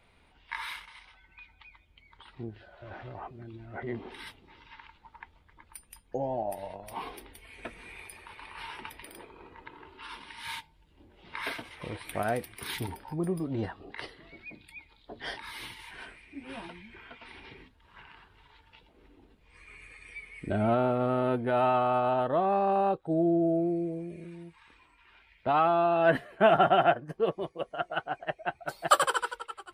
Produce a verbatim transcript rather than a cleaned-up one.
بسم الله الرحمن الرحيم. 와, first fight, không duduk diam. Negaraku tanah Tuhan.